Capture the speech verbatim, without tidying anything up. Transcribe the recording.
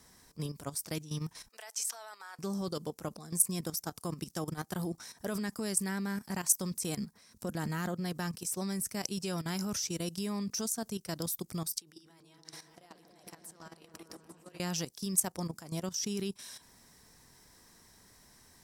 prostredím. Bratislava má dlhodobo problém s nedostatkom bytov na trhu. Rovnako je známa rastom cien. Podľa Národnej banky Slovenska ide o najhorší región, čo sa týka dostupnosti bývania. Realitné kancelárie pritom hovoria, že kým sa ponuka nerozšíri,